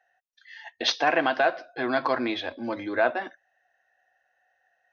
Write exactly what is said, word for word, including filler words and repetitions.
Està rematat per una cornisa motllurada.